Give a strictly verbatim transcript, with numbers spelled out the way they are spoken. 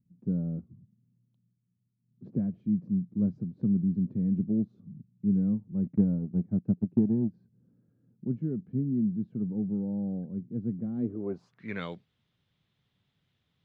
the stat sheets and less of some of these intangibles, you know, like uh, like how tough a kid is. What's your opinion, just sort of overall, like as a guy who was, you know,